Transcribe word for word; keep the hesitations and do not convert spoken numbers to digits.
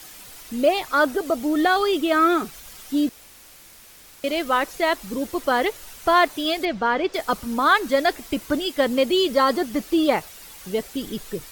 में अग्ग बबूला होई गेआ आं कि मेरे व्हाट्सएप ग्रुप पर भारतियें दे बारे च अपमानजनक टिप्पनी करने दी इजाजत दित्ती ऐ। व्यक्ति इक